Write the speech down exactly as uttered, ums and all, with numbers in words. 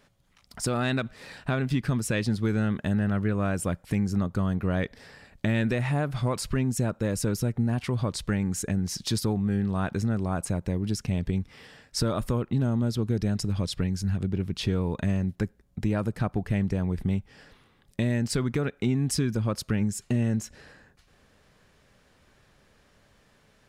So I end up having a few conversations with them, and then I realize like things are not going great. And they have hot springs out there. So it's like natural hot springs, and it's just all moonlight. There's no lights out there. We're just camping. So I thought, you know, I might as well go down to the hot springs and have a bit of a chill. And the the other couple came down with me. And so we got into the hot springs, and